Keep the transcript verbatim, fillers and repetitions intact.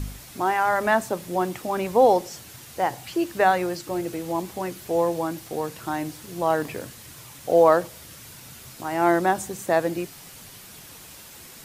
my R M S of one hundred twenty volts, that peak value is going to be one point four one four times larger, or my R M S is seventy